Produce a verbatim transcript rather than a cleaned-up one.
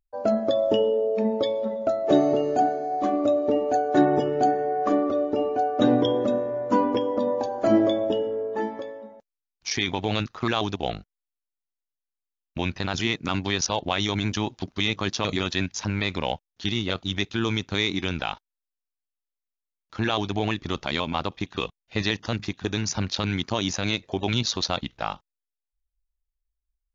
최고봉은 클라우드봉. 몬태나주의 남부에서 와이오밍주 북부에 걸쳐 이어진 산맥으로 길이 약 이백 킬로미터에 이른다. 클라우드봉을 비롯하여 마더피크, 해젤턴 피크 등 삼천 미터 이상의 고봉이 솟아 있다.